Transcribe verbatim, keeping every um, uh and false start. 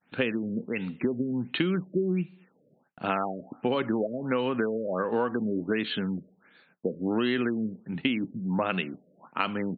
participating in Giving Tuesday. Uh, boy, do I know there are organizations that really need money. I mean,